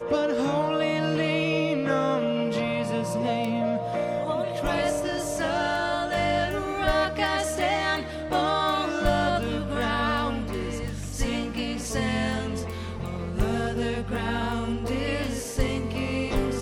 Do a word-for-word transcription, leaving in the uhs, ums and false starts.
But wholly lean on Jesus' name, on Christ the solid rock I stand. All other ground is sinking sand. All other ground is sinking